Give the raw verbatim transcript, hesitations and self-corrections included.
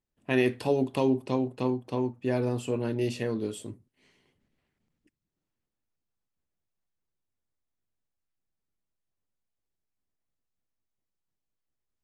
Hani tavuk tavuk tavuk tavuk tavuk bir yerden sonra hani şey oluyorsun.